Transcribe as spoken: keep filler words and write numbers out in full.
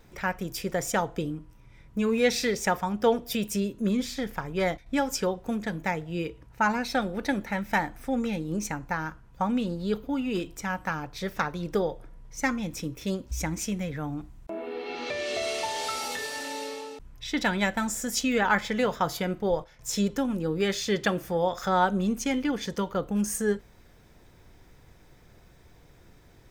他地区的笑柄。纽约市小房东聚集民事法院，要求公正待遇。法拉盛无证摊贩负面影响大，黄敏仪呼吁加大执法力度。下面请听详细内容。市长亚当斯七月二十六号宣布启动纽约市政府和民间六十多个公司